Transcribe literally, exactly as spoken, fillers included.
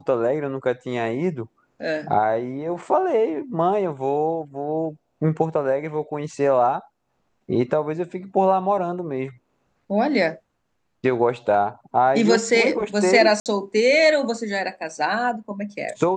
Porto Alegre, eu nunca tinha ido. É. Aí eu falei, mãe, eu vou, vou em Porto Alegre, vou conhecer lá. E talvez eu fique por lá morando mesmo, Olha, se eu gostar. e Aí eu fui, você, você gostei. era solteiro ou você já era casado? Como é que era?